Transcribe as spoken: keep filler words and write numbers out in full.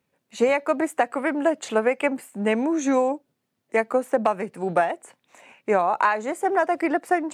že jakoby s takovýmhle člověkem nemůžu jako se bavit vůbec, jo, a že jsem na takovýhle psaní